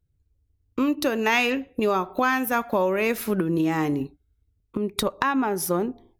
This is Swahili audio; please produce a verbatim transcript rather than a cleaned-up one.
Mto Nile ni wa kwanza kwa urefu duniani. Mto Amazon